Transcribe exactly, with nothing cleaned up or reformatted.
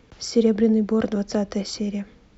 серебряный бор двадцатая серия